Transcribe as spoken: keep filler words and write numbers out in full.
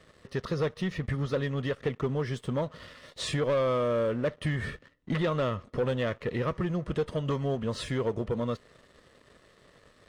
été très actif et puis vous allez nous dire quelques mots justement sur euh, l'actu. Il y en a pour l'Ognac. Et rappelez-nous peut-être en deux mots, bien sûr, groupement national.